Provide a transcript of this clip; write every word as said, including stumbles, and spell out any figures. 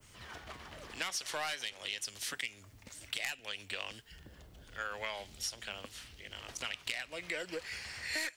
Not surprisingly, it's a freaking Gatling gun. Or, well, some kind of, you know, it's not a Gatling gun, but